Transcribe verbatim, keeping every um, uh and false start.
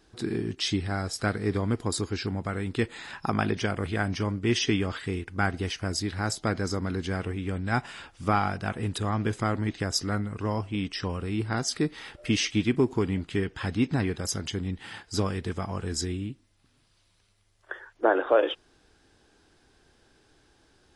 چی هست در ادامه پاسخ شما برای اینکه عمل جراحی انجام بشه یا خیر، برگشت پذیر هست بعد از عمل جراحی یا نه، و در انتها هم بفرمایید که اصلا راهی چاره‌ای هست که پیشگیری بکنیم که پدید نیاد اصلا چنین زائده و عارضه‌ای. بله خواهش